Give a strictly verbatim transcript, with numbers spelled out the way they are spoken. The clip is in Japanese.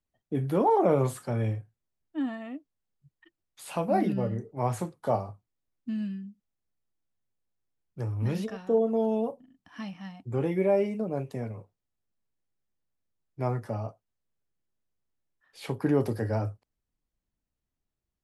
え、どうなんですかね。はい。サうバイバん。ル。まあ、そっか。うん。でも無なんか、人島のはいはい。どれぐらいの、なんていうの、なんか、食料とかが